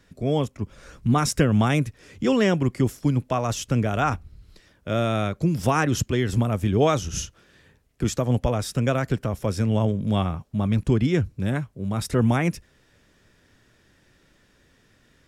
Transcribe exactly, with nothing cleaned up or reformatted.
encontro, Mastermind. E eu lembro que eu fui no Palácio Tangará uh, com vários players maravilhosos, que eu estava no Palácio Tangará, que ele estava fazendo lá uma, uma mentoria, né? Um Mastermind.